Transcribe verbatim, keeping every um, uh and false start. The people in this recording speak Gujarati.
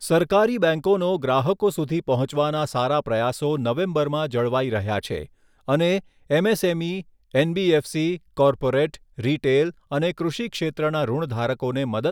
સરકારી બેંકોનો ગ્રાહકો સુધી પહોંચવાના સારા પ્રયાસો નવેમ્બરમાં જળવાઈ રહ્યા છે અને એમએસએમઈ, એનબીએફસી, કોર્પોરેટ, રિટેલ અને કૃષિ ક્ષેત્રના ઋણધારકોને મદદ